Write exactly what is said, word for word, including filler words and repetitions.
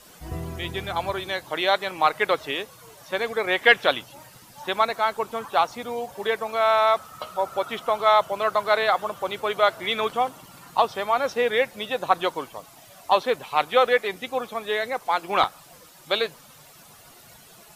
जेन आमर इन खड़िया जेन मार्केट अच्छे सेने गोटे रेकेट चली से मैंने क्या कर चाषी रु कोड़े टंका पचिश टंका पंद्रह टंकार आपन पनीपरिया किणी नौछन आउ से माने से रेट निजे धार्य करुछन आउ से धार्य रेट एंती करुछन जे आज्ञा पाँच गुणा बेले